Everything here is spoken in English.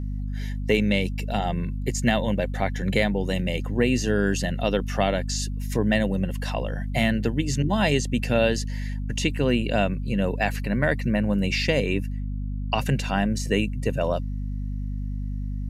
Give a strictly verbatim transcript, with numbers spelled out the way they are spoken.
They make, um, it's now owned by Procter and Gamble. They make razors and other products for men and women of color. And the reason why is because particularly, um, you know, African-American men, when they shave, oftentimes they develop